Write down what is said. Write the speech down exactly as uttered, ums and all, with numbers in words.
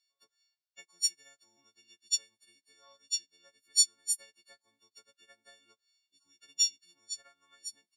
È considerato uno degli epicentri teorici della riflessione estetica condutta da Pirandello, i cui principi non saranno mai smentiti.